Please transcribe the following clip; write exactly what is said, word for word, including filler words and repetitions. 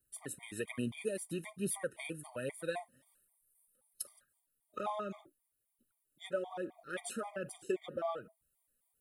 this music. I mean, do you guys, do you think you sort of paved the way for that? Um, you know, I, I try not to think about